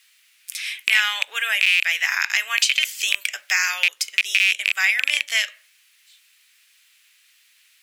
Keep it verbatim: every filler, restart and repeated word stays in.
Now, what do I mean by that? I want you to think about the environment that